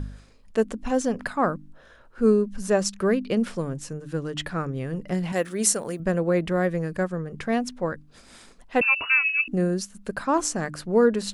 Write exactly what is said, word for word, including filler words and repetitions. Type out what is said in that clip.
that the peasant Karp, who possessed great influence in the village commune and had recently been away driving a government transport, had news that the Cossacks were destroying